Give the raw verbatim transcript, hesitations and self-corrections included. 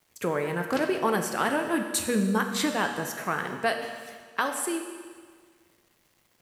story, and I've got to be honest, I don't know too much about this crime, but Elsie